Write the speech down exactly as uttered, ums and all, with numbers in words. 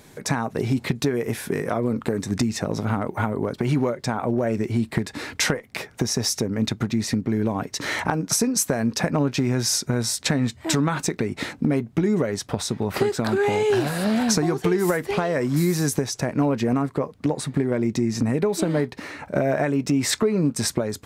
worked out that he could do it if it, I won't go into the details of how it, how it works, but he worked out a way that he could trick the system into producing blue light. And since then, technology has has changed dramatically, made Blu-rays possible, for Good example. Grief. So your Blu-ray player uses this technology, and I've got lots of blue L E Ds in here. It also yeah. made uh, L E D screen displays